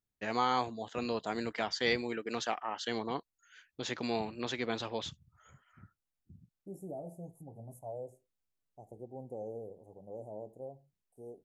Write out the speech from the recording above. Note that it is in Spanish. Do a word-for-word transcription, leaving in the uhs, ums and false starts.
y además mostrando también lo que hacemos y lo que no sa- hacemos, ¿no? No sé cómo, no sé qué pensás vos. Sí, sí, a veces es como que no sabes hasta qué punto es, o sea, cuando ves a otro, qué,